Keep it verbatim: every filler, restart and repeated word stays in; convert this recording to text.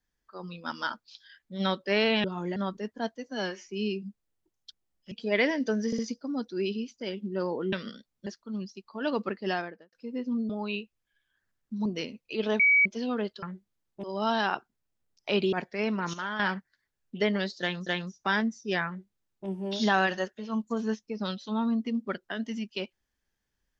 con mi mamá. No te lo habla, no te trates así. Si quieres, entonces, así como tú dijiste, lo, lo es con un psicólogo, porque la verdad es que ese es muy, muy de, y referente sobre todo, todo a herir parte de mamá, de nuestra, nuestra infancia. Uh-huh. La verdad es que son cosas que son sumamente importantes y que